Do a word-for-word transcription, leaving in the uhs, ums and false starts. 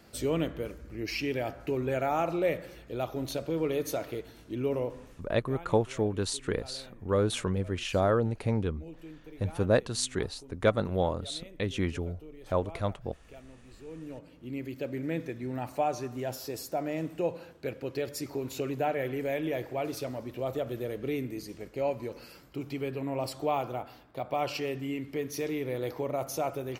Agricultural distress rose from every shire in the kingdom, and for that distress the government was, as usual, held accountable. Inevitabilmente di una fase di assestamento per potersi consolidare ai livelli ai quali siamo abituati a vedere Brindisi, perché ovvio tutti vedono la squadra capace di impensierire le corazzate del